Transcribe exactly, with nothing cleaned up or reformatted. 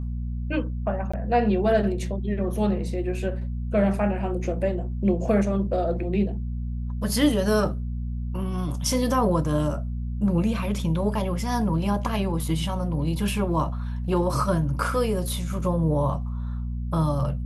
嗯，好呀好呀。那你为了你求职有做哪些就是个人发展上的准备呢？努或者说呃努力呢？我其实觉得，嗯，现阶段我的努力还是挺多。我感觉我现在的努力要大于我学习上的努力，就是我有很刻意的去注重我，呃，